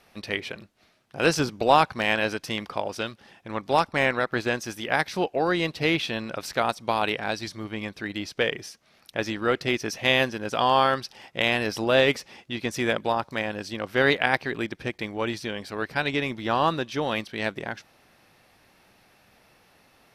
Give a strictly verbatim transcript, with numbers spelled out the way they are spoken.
orientation. Now this is Blockman, as a team calls him, and what Blockman represents is the actual orientation of Scott's body as he's moving in three D space. As he rotates his hands and his arms and his legs, you can see that Blockman is, you know, very accurately depicting what he's doing. So we're kind of getting beyond the joints. We have the actual